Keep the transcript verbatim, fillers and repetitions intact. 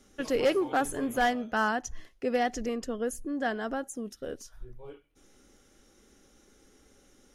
irgendwas in seinen Bart, gewährte den Touristen dann aber Zutritt.